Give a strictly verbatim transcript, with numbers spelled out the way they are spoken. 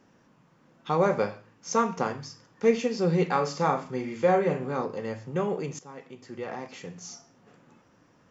However, sometimes patients who hate our staff may be very unwell and have no insight into their actions.